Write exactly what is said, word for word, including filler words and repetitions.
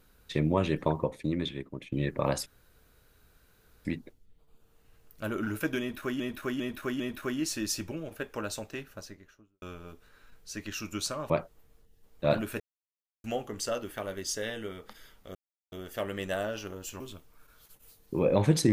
Chez moi, j'ai pas encore fini, mais je vais continuer par la suite. Ah, le, le fait de nettoyer, nettoyer, nettoyer, nettoyer, c'est c'est bon en fait pour la santé. Enfin, c'est quelque chose, de- c'est quelque chose de sain. Ouais. Enfin, Ah, le fait de comme ça, de faire la vaisselle, euh, euh, faire le ménage, euh, ce genre de choses. ouais. En fait, c'est